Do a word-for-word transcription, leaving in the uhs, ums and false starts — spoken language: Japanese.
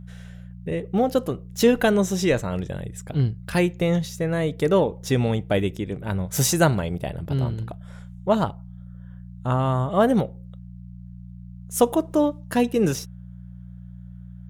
でもうちょっと中間の寿司屋さんあるじゃないですか、うん、開店してないけど注文いっぱいできるあの寿司三昧みたいなパターンとかは、うん、ああでもそこと回転寿司